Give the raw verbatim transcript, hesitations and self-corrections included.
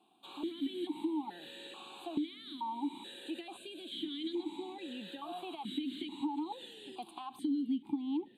Grabbing the floor. So now, do you guys see the shine on the floor? You don't see that big thick puddle? It's absolutely clean.